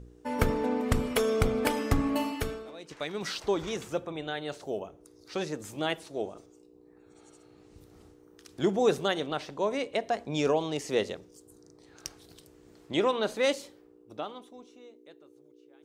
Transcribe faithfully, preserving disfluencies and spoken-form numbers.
Давайте поймем, что есть запоминание слова. Что значит знать слово? Любое знание в нашей голове – это нейронные связи. Нейронная связь в данном случае – это звучание.